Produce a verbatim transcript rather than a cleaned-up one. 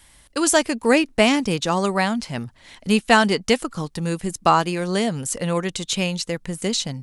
It was like a great bandage all around him, and he found it difficult to move his body or limbs in order to change their position.